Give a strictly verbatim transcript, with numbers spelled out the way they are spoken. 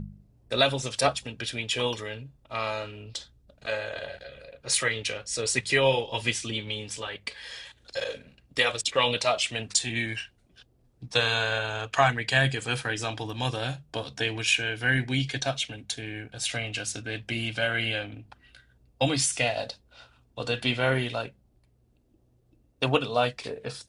the levels of attachment between children and uh, a stranger. So secure obviously means like um, they have a strong attachment to the primary caregiver, for example, the mother, but they would show very weak attachment to a stranger. So they'd be very um, almost scared, or they'd be very like they wouldn't like it if